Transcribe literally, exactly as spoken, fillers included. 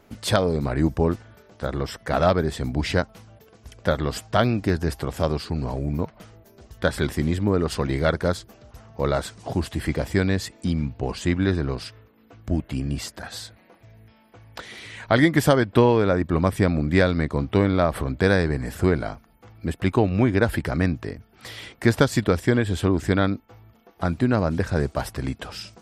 echado de Mariupol, tras los cadáveres en Bucha, tras los tanques destrozados uno a uno, tras el cinismo de los oligarcas o las justificaciones imposibles de los putinistas. Alguien que sabe todo de la diplomacia mundial me contó en la frontera de Venezuela, me explicó muy gráficamente, que estas situaciones se solucionan ante una bandeja de pastelitos.